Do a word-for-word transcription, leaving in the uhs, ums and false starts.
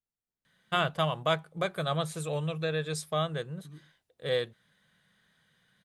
Ha tamam, bak bakın ama siz onur derecesi falan dediniz. Hı hı.